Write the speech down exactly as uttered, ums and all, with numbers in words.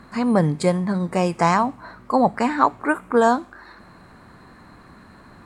thấy mình trên thân cây táo có một cái hốc rất lớn.